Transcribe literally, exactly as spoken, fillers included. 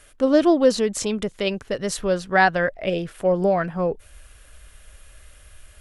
The little wizard seemed to think that this was rather a forlorn hope.